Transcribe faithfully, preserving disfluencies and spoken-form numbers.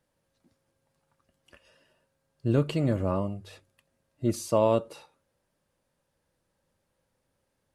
Looking around, he thought,